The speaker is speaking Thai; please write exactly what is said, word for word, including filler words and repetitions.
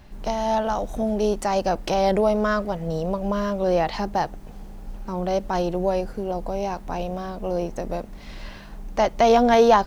แกเราคงดีใจกับแกด้วยมากกว่านี้มากๆเลยอะถ้าแบบเราได้ไปด้วยคือเราก็อยากไปมากเลยแต่แบบแต่แต่ยังไงอยาก